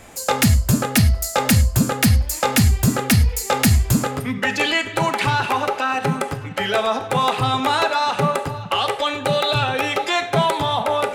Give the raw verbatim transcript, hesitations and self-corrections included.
बिजली टूठा हो तारू दिलवा